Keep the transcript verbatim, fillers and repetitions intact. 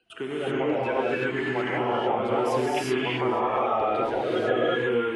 Parce que nous, on demande à dire des deux mois de juin, c'est eux qui nous demandent pour te dire.